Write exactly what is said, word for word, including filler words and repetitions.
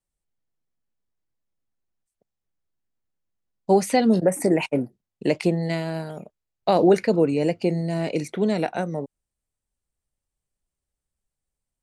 هو السلمون بس اللي حلو، لكن آه والكابوريا، لكن التونة لأ ما ب